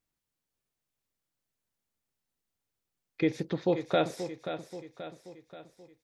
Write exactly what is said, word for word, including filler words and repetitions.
Porque se tu for ficar